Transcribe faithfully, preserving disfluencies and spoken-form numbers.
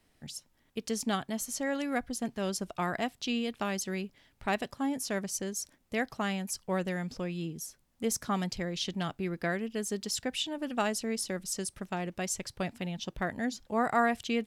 It does not necessarily represent those of R F G Advisory, Private Client Services, their clients, or their employees. This commentary should not be regarded as a description of advisory services provided by Six Point Financial Partners or R F G